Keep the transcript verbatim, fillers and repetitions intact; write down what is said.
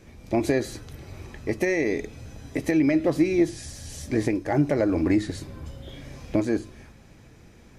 Entonces, este, este alimento así es, les encanta las lombrices. Entonces,